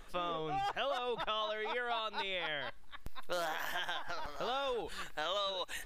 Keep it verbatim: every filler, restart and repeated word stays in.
Phones. Hello, caller. You're on the air. Hello. Hello.